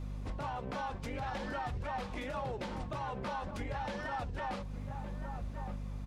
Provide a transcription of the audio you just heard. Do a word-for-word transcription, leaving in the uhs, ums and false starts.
Bob Bob, get out, rock, rock, get on. Bob Bob, get out, rock, rock.